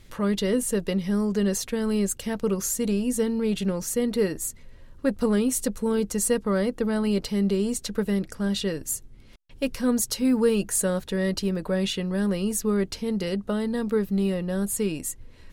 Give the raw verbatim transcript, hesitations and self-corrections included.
Protests have been held in Australia's capital cities and regional centres, with police deployed to separate the rally attendees to prevent clashes. It comes two weeks after anti-immigration rallies were attended by a number of neo-Nazis,